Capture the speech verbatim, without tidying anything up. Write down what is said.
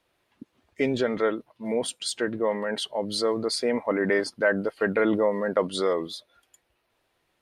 In general, most state governments observe the same holidays that the federal government observes.